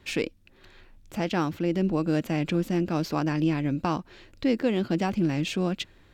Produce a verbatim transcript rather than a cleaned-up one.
税。财长弗雷登伯格在周三告诉澳大利亚人报，对个人和家庭来说，